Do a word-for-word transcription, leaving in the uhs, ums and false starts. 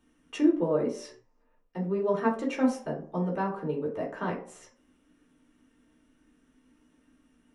Two boys, and we will have to trust them on the balcony with their kites.